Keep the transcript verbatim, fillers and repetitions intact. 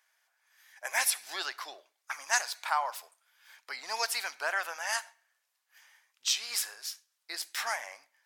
And that's really cool. I mean, that is powerful. But you know what's even better than that? Jesus is praying